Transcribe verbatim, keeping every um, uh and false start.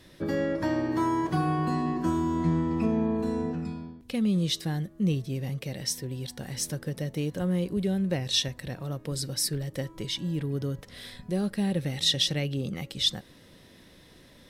Kemény István négy éven keresztül írta ezt a kötetét, amely ugyan versekre alapozva született és íródott, de akár verses regénynek is nem.